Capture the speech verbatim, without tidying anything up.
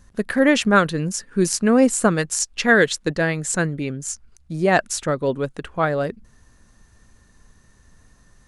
The Kurdish mountains, whose snowy summits cherished the dying sunbeams, yet struggled with the twilight.